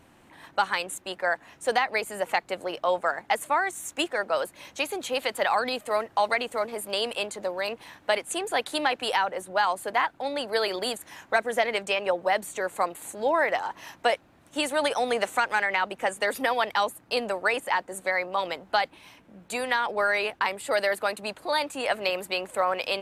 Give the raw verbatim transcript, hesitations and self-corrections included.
behind Speaker. So that race is effectively over. As far as Speaker goes, Jason Chaffetz had already thrown already thrown his name into the ring, but it seems like he might be out as well. So that only really leaves Representative Daniel Webster from Florida. But he's really only the front runner now because there's no one else in the race at this very moment. But do not worry. I'm sure there's going to be plenty of names being thrown in